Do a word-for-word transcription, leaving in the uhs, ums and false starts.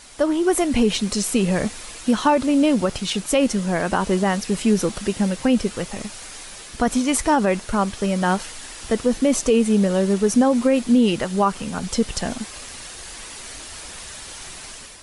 Though he was impatient to see her, he hardly knew what he should say to her about his aunt's refusal to become acquainted with her. But he discovered, promptly enough, that with Miss Daisy Miller there was no great need of walking on tiptoe.